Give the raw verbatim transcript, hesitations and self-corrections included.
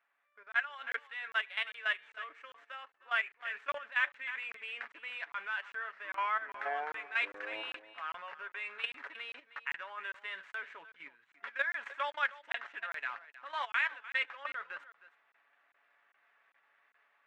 Because I don't understand, like, any, like, social stuff. Like, if someone's actually being mean to me, I'm not sure if they are. If someone's being nice to me, I don't know if they're being mean to me. I don't understand social cues. There is so much tension right now. Hello, I am the fake owner of this